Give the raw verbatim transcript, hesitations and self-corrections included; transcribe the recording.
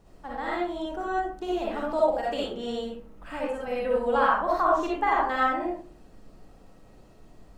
ก่อนหน้านี้ก็ที่เห็นทำตัวปกติดีใครจะไปรู้ล่ะว่าเขาคิดแบบนั้น